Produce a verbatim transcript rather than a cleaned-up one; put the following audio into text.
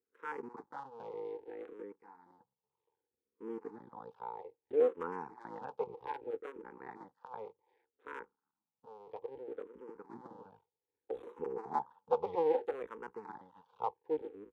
ค่ายมาตั้งในในอเมริกามีเป็นร้อยค่ายเยอะมากอย่างนั้นเป็นภาคมวยปล้ำครั้งแรกในค่ายภาคดับเบิลยูดับเบิลยูดับเบิลยูโอ้โหดับเบิลยูจังเลยครับนักเตะครับผู้หญิง